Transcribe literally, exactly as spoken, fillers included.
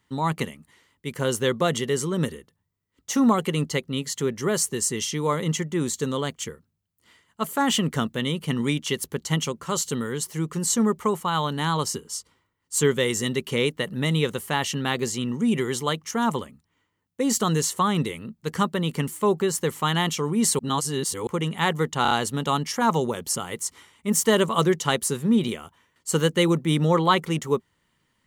marketing because their budget is limited. Two marketing techniques to address this issue are introduced in the lecture. A fashion company can reach its potential customers through consumer profile analysis. Surveys indicate that many of the fashion magazine readers like traveling. Based on this finding, the company can focus their financial resources on putting advertisement on travel websites instead of other types of media, so that they would be more likely to